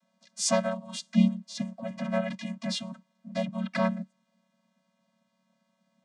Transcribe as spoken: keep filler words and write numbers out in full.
San Agustín se encuentra en la vertiente sur del volcán.